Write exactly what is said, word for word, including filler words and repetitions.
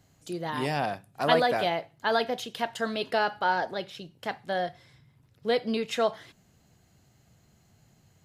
do that. Yeah, I like, I like that. it. I like that she kept her makeup, uh, like she kept the lip neutral.